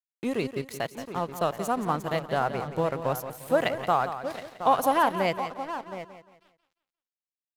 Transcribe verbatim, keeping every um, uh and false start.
yritykset, alltså tillsammans räddar vi Borgos företag. Och så här lät